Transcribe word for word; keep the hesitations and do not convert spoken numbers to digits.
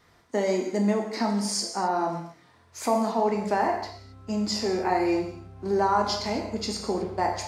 The, the milk comes um, from the holding vat into a large tank, which is called a batch